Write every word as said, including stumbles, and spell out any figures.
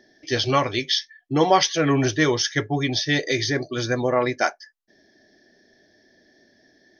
mites nòrdics no mostren uns déus que puguin ser exemples de moralitat.